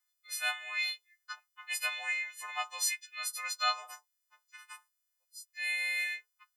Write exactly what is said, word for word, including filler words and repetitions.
Está muy, está muy en formato zip nuestro estado. Este,